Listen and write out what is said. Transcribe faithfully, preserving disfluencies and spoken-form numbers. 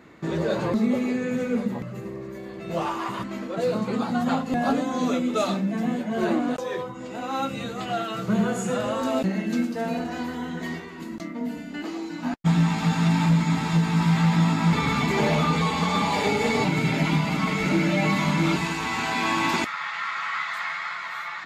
와, 노래가 되게 많다. 아유, 예쁘다.